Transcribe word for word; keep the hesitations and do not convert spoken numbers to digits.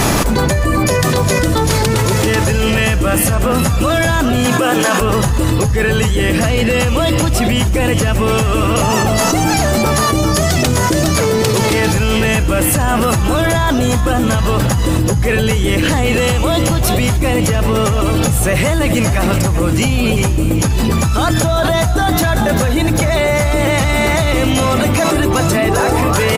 उके दिल में बसाबो वो रानी बनाबो ओकर लिए है रे मैं कुछ भी कर जाबो उके दिल में बसाबो वो रानी बनाबो ओकर लिए है रे मैं कुछ भी कर जाबो सहे लेकिन कहो तो भौजी हाँ तोरे तो छोट बहिन के मोर खतर बचाए रखबे।